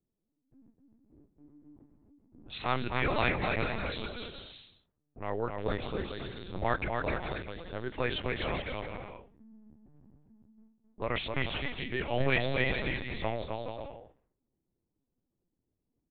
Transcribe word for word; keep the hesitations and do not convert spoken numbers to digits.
It's time to feel like in our workplaces, in the marketplace, every place we go. Let our speech be only space,